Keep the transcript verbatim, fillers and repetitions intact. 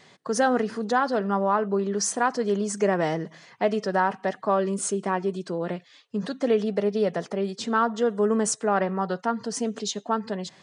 Cos'è un rifugiato è il nuovo albo illustrato di Elise Gravel, edito da HarperCollins Italia Editore. In tutte le librerie dal tredici maggio il volume esplora in modo tanto semplice quanto necessario